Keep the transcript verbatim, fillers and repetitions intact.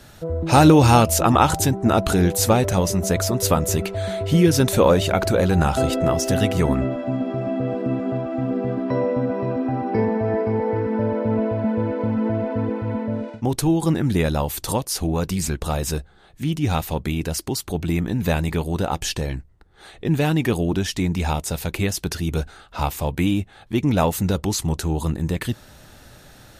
Hallo Harz am achtzehnten April zweitausendsechsundzwanzig. Hier sind für euch aktuelle Nachrichten aus der Region. Motoren im Leerlauf trotz hoher Dieselpreise. Wie die H V B das Busproblem in Wernigerode abstellen. In Wernigerode stehen die Harzer Verkehrsbetriebe H V B wegen laufender Busmotoren in der Kritik.